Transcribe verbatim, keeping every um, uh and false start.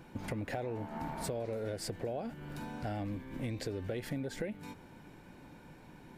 From cattle side uh, supplier um, into the beef industry.